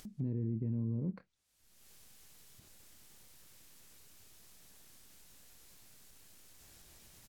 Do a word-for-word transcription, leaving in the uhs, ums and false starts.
nereli genel olarak?